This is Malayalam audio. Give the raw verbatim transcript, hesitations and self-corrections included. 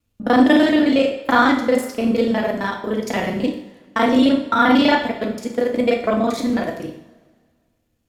ബംഗളൂരുവിലെ താജ് വെസ്റ്റ് എൻഡിൽ നടന്ന ഒരു ചടങ്ങിൽ അലിയും ആലിയ ഭട്ടും ചിത്രത്തിന്റെ പ്രൊമോഷൻ നടത്തി.